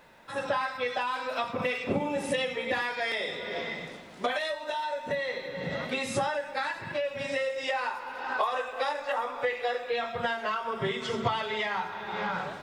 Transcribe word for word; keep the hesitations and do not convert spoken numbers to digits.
के दाग अपने खून से मिटा गए। बड़े उदार थे कि सर काट के भी दे दिया और कर्ज हम पे करके अपना नाम भी छुपा लिया।